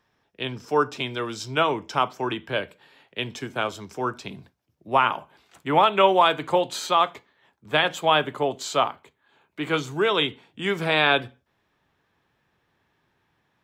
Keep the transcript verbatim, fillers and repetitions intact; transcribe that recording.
In fourteen, there was no top forty pick in two thousand fourteen. Wow. You want to know why the Colts suck? That's why the Colts suck. Because really, you've had